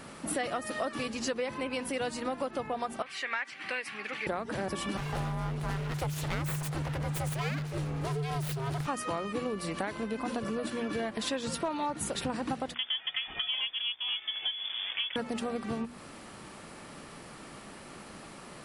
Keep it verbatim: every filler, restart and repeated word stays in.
Chcę osób odwiedzić, żeby jak najwięcej rodzin mogło tą pomoc otrzymać. To jest mój drugi rok. Pierwszy raz taka decyzja. Głównie hasła, lubię ludzi, tak? Lubię kontakt z ludźmi, lubię szerzyć pomoc, szlachetna paczka. Ten człowiek był